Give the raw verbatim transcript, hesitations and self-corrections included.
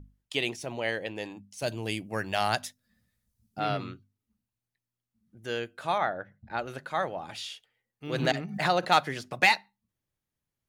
getting somewhere and then suddenly we're not. Mm-hmm. Um, the car out of the car wash mm-hmm. when that helicopter just bap